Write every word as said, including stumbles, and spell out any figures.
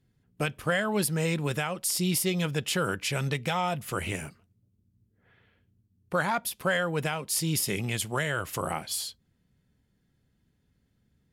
But prayer was made without ceasing of the church unto God for him. Perhaps prayer without ceasing is rare for us.